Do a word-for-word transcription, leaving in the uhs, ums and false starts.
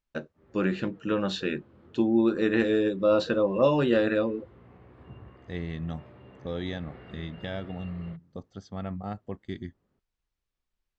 Por ejemplo, no sé, tú eres, vas a ser abogado, ya eres abogado. Eh, no, todavía no. Eh, ya como en dos, tres semanas más, porque